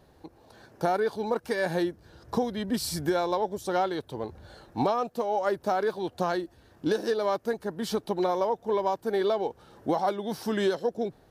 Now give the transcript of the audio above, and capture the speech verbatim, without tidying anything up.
taariikhdu markay ahayd kowdii bishii siddeedaad laba kun sagaal iyo toban maanta oo ay taariikhdu tahay lix iyo labaatanka bisha tobnaad laba kun labaatan iyo labo waxaa lagu fuliyey xukun